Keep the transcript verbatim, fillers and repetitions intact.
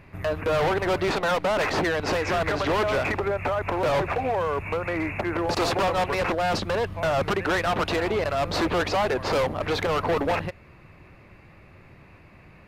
And uh, we're going to go do some aerobatics here in Saint Simons, Georgia. Keep it in tight for runway four, Mooney two zero one. So sprung on me at the last minute. Uh, pretty great opportunity, and I'm super excited. So I'm just going to record one hit.